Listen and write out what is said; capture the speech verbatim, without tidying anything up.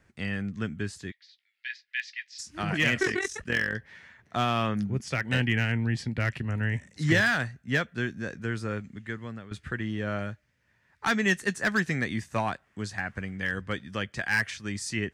and Limp Bizkit's Bizkit's uh, yes. antics there. Um, Woodstock ninety-nine recent documentary. It's yeah, good. Yep. There, there's a good one that was pretty. Uh, I mean, it's it's everything that you thought was happening there, but like to actually see it